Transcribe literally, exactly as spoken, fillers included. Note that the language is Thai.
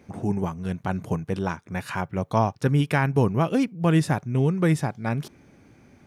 ทุนหวังเงินปันผลเป็นหลักนะครับแล้วก็จะมีการบ่นว่าเอ้ยบริษัทนู้นบริษัทนั้น